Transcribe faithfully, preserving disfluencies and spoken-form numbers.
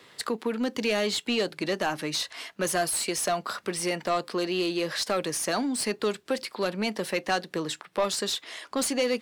por materiais biodegradáveis, mas a associação que representa a hotelaria e a restauração, um setor particularmente afetado pelas propostas, considera